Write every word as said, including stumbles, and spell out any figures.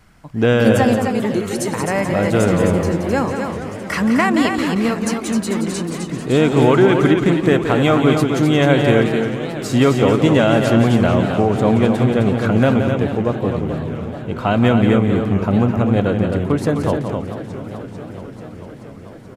네. 긴장의 고리를 늦추지 말아야겠다는 생각이 들고요. 강남이 방역 집중지역으로 지금 예, 그 월요일 브리핑 때 방역을 집중해야 할 대열, 지역이 어디냐 질문이 나왔고 정의견 청장이 강남을 그때 꼽았거든요. 감염 위험이 높은 방문 판매라든지 콜센터